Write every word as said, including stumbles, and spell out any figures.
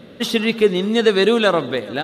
ശിർക്ക് നിന്യത വരൂല റബ്ബേ.